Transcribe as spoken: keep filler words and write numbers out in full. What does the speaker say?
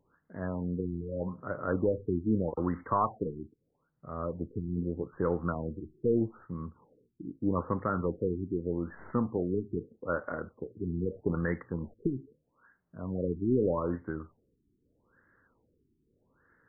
And um, I, I guess, as you know, we've talked to uh, the team of sales managers face, and you know, sometimes I'll say we give a really simple look at, at, at what's going to make things tick. And what I've realized is